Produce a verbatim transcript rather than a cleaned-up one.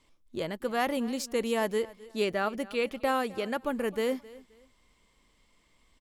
எனக்கு வேற இங்கிலீஷ் தெரியாது, ஏதாவது கேட்டுட்டா என்ன பண்றது?